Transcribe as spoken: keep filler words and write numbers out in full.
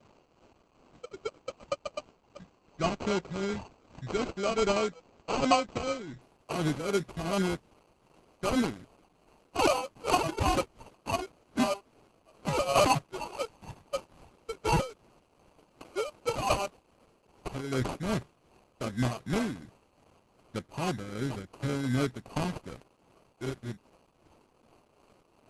That's okay. You just let it out. I'm okay. I just let it tell you. Tell me. It's just that you see. The primary that carries out the concept. It, it,